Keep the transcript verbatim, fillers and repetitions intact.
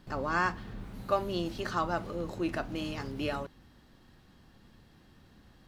แต่ว่าก็มีที่เขาแบบเออคุยกับเมย์อย่างเดียว